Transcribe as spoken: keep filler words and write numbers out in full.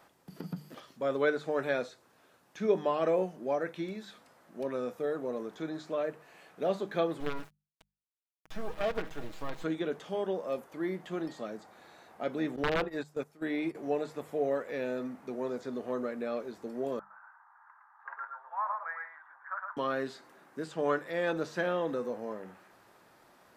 By the way, this horn has two Amato water keys, one on the third, one on the tuning slide. It also comes with two other tuning slides, so you get a total of three tuning slides. I believe one is the three, one is the four, and the one that's in the horn right now is the one. So there's a lot of ways you can customize this horn and the sound of the horn.